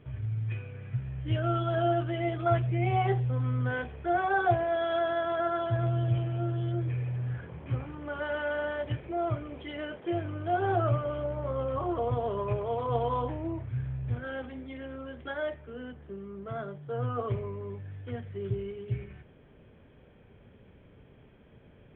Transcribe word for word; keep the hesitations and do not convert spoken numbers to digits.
You love it like this on my side. Mama, I just want you to know loving you is like good to my soul. Yes, it is.